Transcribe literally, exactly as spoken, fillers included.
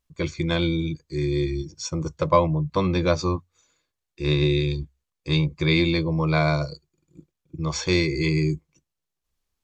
que al final eh, se han destapado un montón de casos. eh, es increíble como la, no sé, eh,